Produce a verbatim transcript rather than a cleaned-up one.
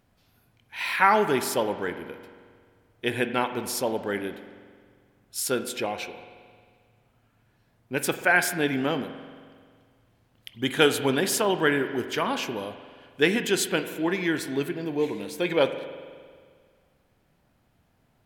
how they celebrated it, it had not been celebrated since Joshua. And that's a fascinating moment, because when they celebrated it with Joshua, they had just spent forty years living in the wilderness. Think about